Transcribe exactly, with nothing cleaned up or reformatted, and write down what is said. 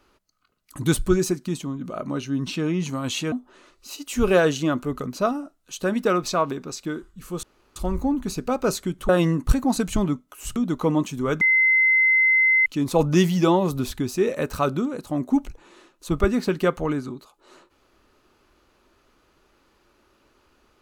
de se poser cette question. Bah, moi, je veux une chérie, je veux un chéri. Si tu réagis un peu comme ça, je t'invite à l'observer, parce qu'il faut se rendre compte que c'est pas parce que tu as une préconception de, de comment tu dois être, qu'il y a une sorte d'évidence de ce que c'est être à deux, être en couple, ça veut pas dire que c'est le cas pour les autres.